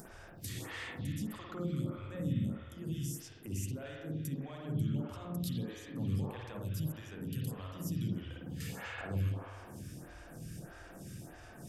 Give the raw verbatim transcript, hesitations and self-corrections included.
Des titres comme Name, Iris et Slide témoignent de l'empreinte qu'il a laissée dans le rock alternatif des années quatre-vingt-dix et deux mille. Alors,